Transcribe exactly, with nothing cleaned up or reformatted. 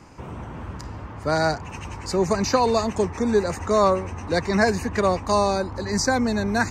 فسوف إن شاء الله أنقل كل الأفكار، لكن هذه فكرة. قال الإنسان من الناحية